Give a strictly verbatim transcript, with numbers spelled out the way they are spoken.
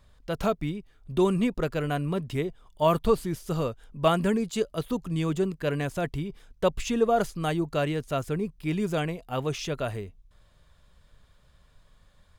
तथापि, दोन्ही प्रकरणांमध्ये ऑर्थोसिससह बांधणीचे अचूक नियोजन करण्यासाठी तपशीलवार स्नायू कार्य चाचणी केली जाणे आवश्यक आहे.